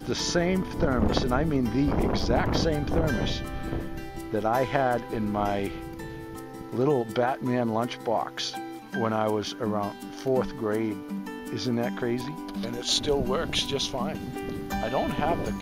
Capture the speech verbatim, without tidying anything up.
the same thermos, and I mean the exact same thermos that I had in my little Batman lunchbox when I was around fourth grade. Isn't that crazy? And it still works just fine. I don't have the